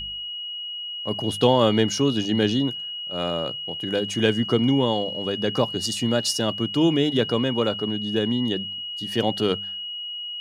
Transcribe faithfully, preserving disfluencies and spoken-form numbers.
Un constant, heu, même chose, j'imagine. Heu, bon, tu l'as tu l'as vu comme nous, hein, on on va être d'accord que six-huit matchs, c'est un peu tôt, mais il y a quand même, voilà, comme le dit Damien, il y a différentes, heu